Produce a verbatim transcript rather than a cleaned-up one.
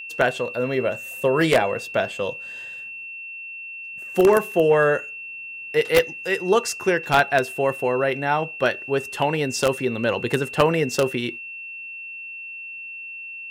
special, and then we have a three-hour special. four four, it, it it looks clear-cut as four four right now, but with Tony and Sophie in the middle. Because if Tony and Sophie